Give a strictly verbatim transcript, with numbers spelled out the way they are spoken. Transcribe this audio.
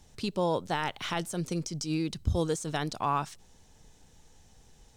people that had something to do to pull this event off.